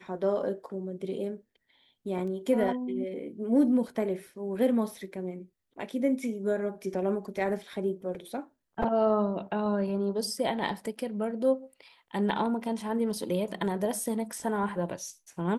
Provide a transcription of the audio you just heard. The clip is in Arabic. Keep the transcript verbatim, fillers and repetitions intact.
حدائق ومدري ايه، يعني كده اه. آه، مود مختلف وغير مصر كمان. اكيد انتي جربتي طالما كنت قاعدة في الخليج برضو، صح؟ اه اه يعني بصي انا افتكر برضو ان اه ما كانش عندي مسؤوليات. انا درست هناك سنة واحدة بس، تمام.